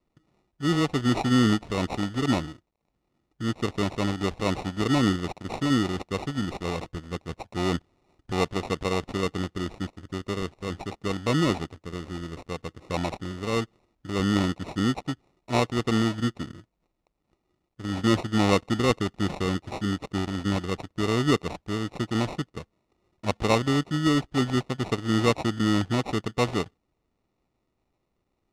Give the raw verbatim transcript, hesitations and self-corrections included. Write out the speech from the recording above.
и выход населения Франции и Германии. Министерство иностранных дел Франции и Германии запрещенные резко осудили словацкие докладчики ООН по вопросу операции атомно-террористических территорий Франческо Альбанезе, который заявил, что атака Хамас на Израиль была не антисемитской, а ответом на угнетение. Резня седьмого октября, предписывая антисемитскую резню двадцать первого века, спорит с этим ошибка. Оправдывает ее, используя статус Организации Объединенных Наций, это позор.